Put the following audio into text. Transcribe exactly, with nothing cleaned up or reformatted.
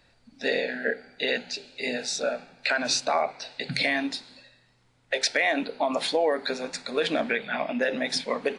there it is uh, kind of stopped. It can't expand on the floor because it's a collision object now, and that makes for a bit